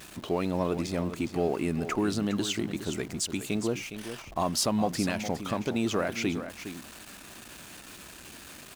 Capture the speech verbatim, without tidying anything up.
employing a lot of these young people in the tourism industry because they can speak English. Um, some multinational companies are actually